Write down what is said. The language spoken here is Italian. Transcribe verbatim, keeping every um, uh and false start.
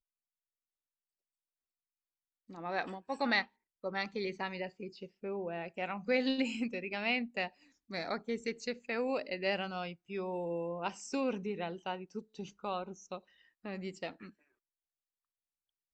No, vabbè, ma un po' come, come anche gli esami da sei C F U, eh, che erano quelli teoricamente, beh, ok, sei C F U ed erano i più assurdi in realtà di tutto il corso. Uno dice, "Mm,